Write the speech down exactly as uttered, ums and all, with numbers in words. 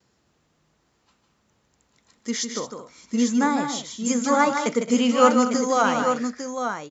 Ты что, не знаешь? Дизлайк — это перевернутый лайк.